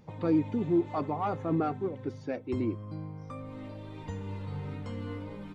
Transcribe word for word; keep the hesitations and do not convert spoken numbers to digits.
أعطيته أضعاف ما أعطي السائلين.